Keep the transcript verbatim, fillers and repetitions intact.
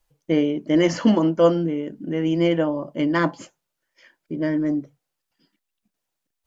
eh, tenés un montón de, de dinero en apps, finalmente.